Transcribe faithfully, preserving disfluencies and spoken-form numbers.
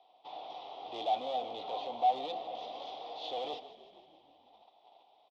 de la nueva administración Biden sobre